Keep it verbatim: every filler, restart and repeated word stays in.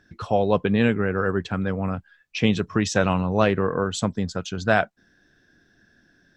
call up an integrator every time they want to change a preset on a light or, or something such as that.